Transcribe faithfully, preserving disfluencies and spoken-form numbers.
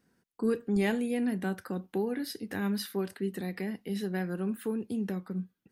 Goed in heal jier neidat Kurt Boris út Amersfoart kwytrekke, is er wer werom fûn yn Dokkum.